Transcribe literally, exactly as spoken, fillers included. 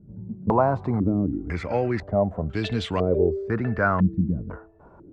The lasting value has always come from business rivals sitting down together.